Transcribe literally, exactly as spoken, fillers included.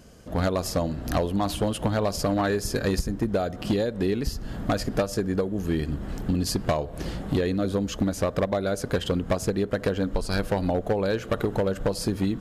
com relação aos maçons, com relação a, esse, a essa entidade que é deles, mas que está cedida ao governo municipal. E aí nós vamos começar a trabalhar essa questão de parceria para que a gente possa reformar o colégio, para que o colégio possa servir